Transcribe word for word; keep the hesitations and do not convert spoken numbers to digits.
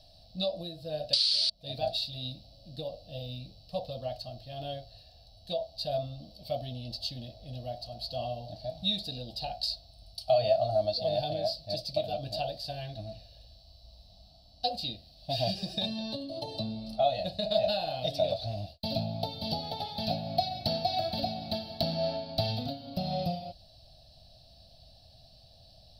Not with uh, Decibel. They've okay. actually got a proper ragtime piano, got um, Fabrini in to tune it in a ragtime style, okay. used a little tax. Oh yeah, on the hammers. On yeah, the hammers, yeah, just yeah, to give that metallic yeah. sound. Mm-hmm. Over to you. Oh yeah, yeah. It's over.